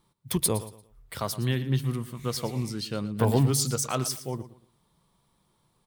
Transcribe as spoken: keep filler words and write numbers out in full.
Tut's auch. Krass, mir, mich würde das verunsichern. Warum? Ich wüsste, dass alles vorge...